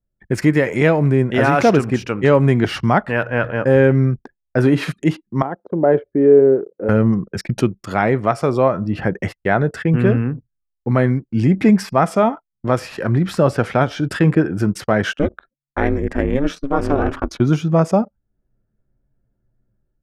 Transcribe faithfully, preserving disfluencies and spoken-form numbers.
Es geht ja eher um den, also ja, ich glaube, es geht stimmt. eher um den Geschmack. Ja, ja, ja. Ähm, also ich, ich mag zum Beispiel, ähm, es gibt so drei Wassersorten, die ich halt echt gerne trinke. Mhm. Und mein Lieblingswasser, was ich am liebsten aus der Flasche trinke, sind zwei Stück. Ein italienisches Wasser und ein französisches Wasser.